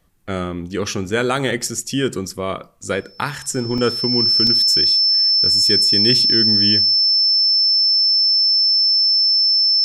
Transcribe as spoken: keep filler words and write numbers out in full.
ähm, die auch schon sehr lange existiert, und zwar seit achtzehnhundertfünfundfünfzig. Das ist jetzt hier nicht irgendwie